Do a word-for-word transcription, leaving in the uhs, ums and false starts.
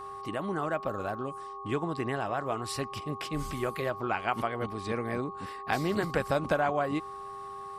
Tiramos una hora para rodarlo. Yo como tenía la barba, no sé quién, quién pilló aquella por la gafa que me pusieron, Edu. A mí me empezó a entrar agua allí.